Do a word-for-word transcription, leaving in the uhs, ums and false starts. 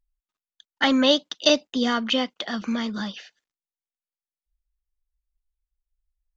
I make it the object of my life.